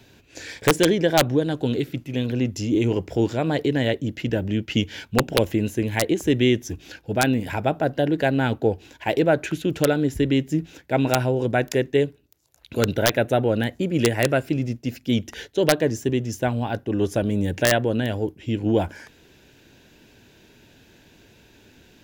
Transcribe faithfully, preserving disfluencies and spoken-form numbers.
Re se re ile ra bua nakong e fetileng re le D A hore programa ena ya E P W P mo provinseng ha e sebetse hobane ha ba patalwe ka nako, ha e ba thuse ho thola mesebetsi ka mora hore ba qete kontraka tsa bona, ebile ha e ba file certificate tseo ba ka di sebedisang ho atolosa menyetla ya bona ya ho hirua